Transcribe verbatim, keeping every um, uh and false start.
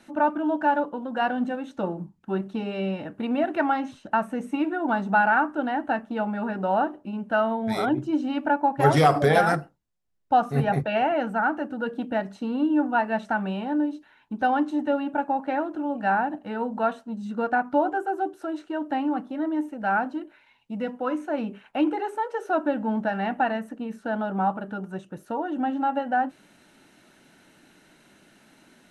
O próprio lugar, o lugar onde eu estou, porque primeiro que é mais acessível, mais barato, né? Tá aqui ao meu redor. Então, Sim. antes de ir para qualquer Pode ir outro a pé, lugar, né? posso ir a pé, exato, é tudo aqui pertinho, vai gastar menos. Então, antes de eu ir para qualquer outro lugar, eu gosto de esgotar todas as opções que eu tenho aqui na minha cidade e depois sair. É interessante a sua pergunta, né? Parece que isso é normal para todas as pessoas, mas na verdade